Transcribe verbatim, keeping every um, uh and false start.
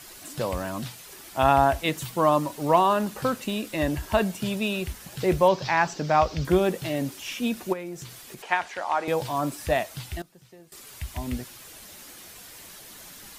still around. Uh, it's from Ron Purty and H U D T V. They both asked about good and cheap ways to capture audio on set. Emphasis on the